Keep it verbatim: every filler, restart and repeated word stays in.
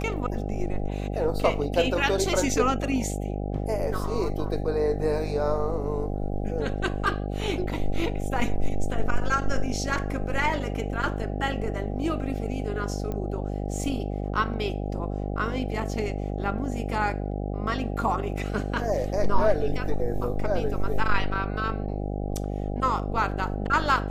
Che vuol dire? Eh, non so, che, che i francesi, francesi sono tristi. Eh no, sì, no. Tutte quelle stai, stai parlando di Jacques Brel, che tra l'altro è belga ed è il mio preferito in assoluto. Sì, ammetto, a me piace la musica malinconica. Eh, eh, no, quello intendo, ho capito, ma dai, ma, ma no, guarda, dalla